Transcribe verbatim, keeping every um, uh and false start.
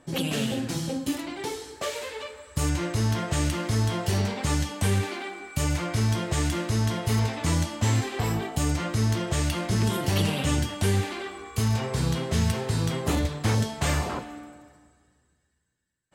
Game.